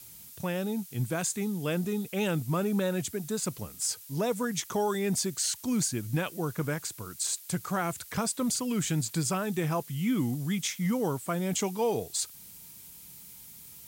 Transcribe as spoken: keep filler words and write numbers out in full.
planning, investing, lending, and money management disciplines. Leverage Corient's exclusive network of experts to craft custom solutions designed to help you reach your financial goals.